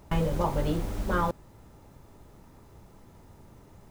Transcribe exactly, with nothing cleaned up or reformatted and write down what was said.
ไหนบอกมาดิเมา